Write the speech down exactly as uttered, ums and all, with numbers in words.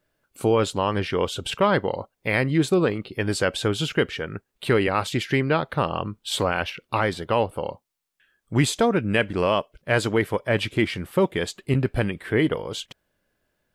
for as long as you're a subscriber, and use the link in this episode's description, curiositystream.com slash Isaac Arthur. We started Nebula up as a way for education-focused, independent creators